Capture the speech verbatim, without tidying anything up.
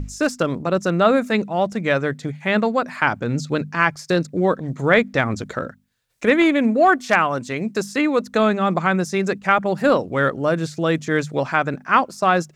system, but it's another thing altogether to handle what happens when accidents or breakdowns occur. It can be even more challenging to see what's going on behind the scenes at Capitol Hill, where legislatures will have an outsized